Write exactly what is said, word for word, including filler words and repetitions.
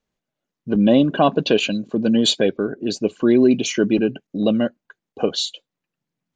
The main competition for the newspaper is the freely distributed Limerick Post.